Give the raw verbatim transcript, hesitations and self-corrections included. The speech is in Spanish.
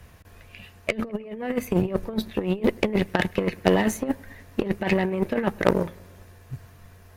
El gobierno decidió construir en el Parque del Palacio y el Parlamento lo aprobó.